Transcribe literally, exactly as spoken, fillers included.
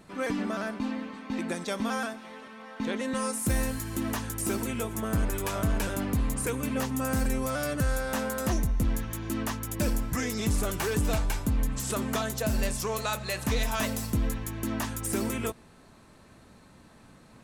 Red man, the ganja man. Jolly no same. Say we love marijuana. Say we love marijuana. Hey, bring in some dresser, some ganja. Let's roll up, let's get high. Say we love